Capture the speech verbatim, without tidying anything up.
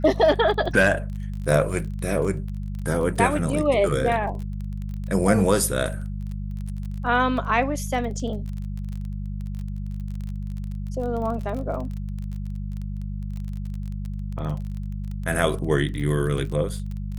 that that would that would that would that definitely would do, do it, it. Yeah. And when was that? Um, I was seventeen. So it was a long time ago. Wow. And how were you, you were really close?